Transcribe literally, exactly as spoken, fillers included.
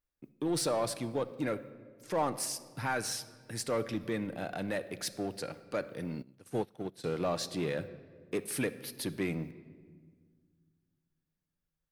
We'll also ask you what, you know, France has historically been a, a net exporter, but in the fourth quarter last year, it flipped to being